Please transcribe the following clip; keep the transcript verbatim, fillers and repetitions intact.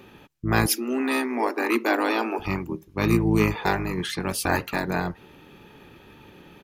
مضمون مادری برایم مهم بود ولی روی هر نوشته را سعی کردم